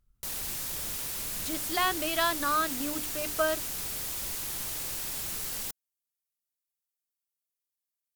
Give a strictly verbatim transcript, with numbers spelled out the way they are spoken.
जिसलै मेरा नांऽ न्यूजपेपर